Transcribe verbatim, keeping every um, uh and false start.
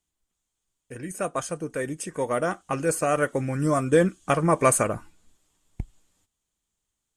Eliza pasatuta iritsiko gara Alde Zaharreko muinoan den Arma plazara.